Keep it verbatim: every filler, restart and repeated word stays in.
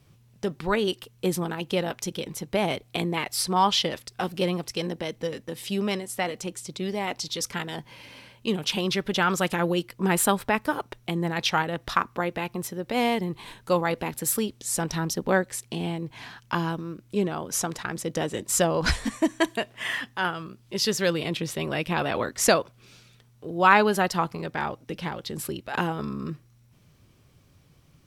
the break is when I get up to get into bed. And that small shift of getting up to get into bed, the, the few minutes that it takes to do that, to just kind of, you know, change your pajamas, like I wake myself back up and then I try to pop right back into the bed and go right back to sleep. Sometimes it works and, um, you know, sometimes it doesn't. So um, it's just really interesting, like how that works. So why was I talking about the couch and sleep? Um,